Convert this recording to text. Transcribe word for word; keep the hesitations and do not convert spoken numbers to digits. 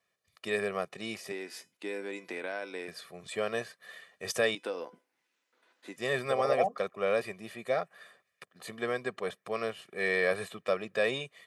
quieres ver matrices, quieres ver integrales, funciones, está ahí todo. Si tienes una buena calculadora científica, simplemente pues pones, eh, haces tu tablita ahí